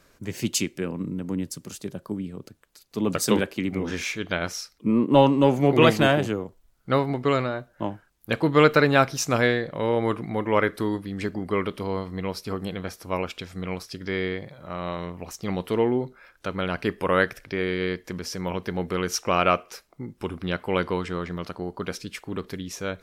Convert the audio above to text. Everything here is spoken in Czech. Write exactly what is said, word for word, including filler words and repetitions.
Wi-Fi čip, jo, nebo něco prostě takového. Tak tohle by tak se mi taky líbilo. Můžeš i dnes. No, no v mobilech ne, že jo? No v mobile ne. No. Jako byly tady nějaký snahy o mod- modularitu, vím, že Google do toho v minulosti hodně investoval, ještě v minulosti, kdy uh, vlastnil Motorola, tak měl nějaký projekt, kdy ty by si mohl ty mobily skládat podobně jako Lego, že, jo? Že měl takovou jako destičku, do které se